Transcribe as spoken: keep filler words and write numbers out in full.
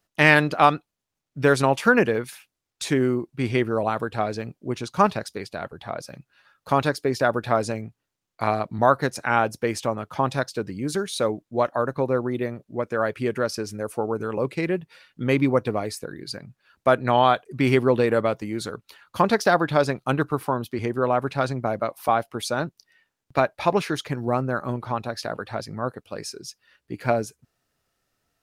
And um, there's an alternative to behavioral advertising, which is context-based advertising. Context-based advertising uh, markets ads based on the context of the user. So what article they're reading, what their I P address is, and therefore where they're located, maybe what device they're using, but not behavioral data about the user. Context advertising underperforms behavioral advertising by about five percent, but publishers can run their own context advertising marketplaces because